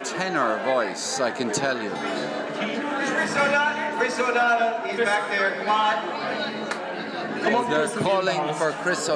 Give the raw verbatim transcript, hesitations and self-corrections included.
Tenor voice, I can tell you. Chris O'Donnell, Chris O'Donnell, he's back there, come on. Come on, they're calling for Chris O'Donnell.